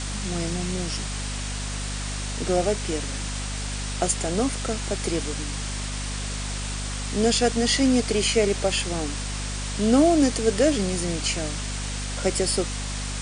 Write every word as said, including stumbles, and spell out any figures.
моему мужу. Глава первая. Остановка по требованию. Наши отношения трещали по швам, но он этого даже не замечал, хотя, собственно,